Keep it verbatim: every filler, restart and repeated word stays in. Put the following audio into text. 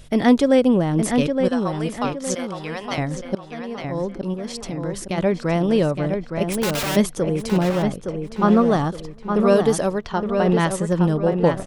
An undulating landscape An undulating with a homely farmstead here and there, with old English timber scattered grandly over, extends mistily to my right. On the left, the road is overtopped by masses of noble wood.